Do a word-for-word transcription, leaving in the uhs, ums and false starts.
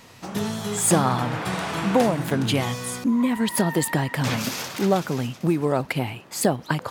Saab, born from jets. Never saw this guy coming. Luckily, we were okay. So I